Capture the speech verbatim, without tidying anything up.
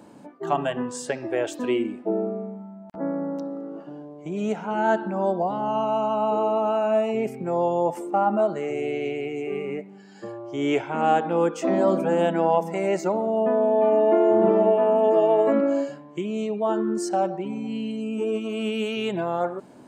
Come and sing verse three. He had no wife, no family. He had no children of his own. He once had been a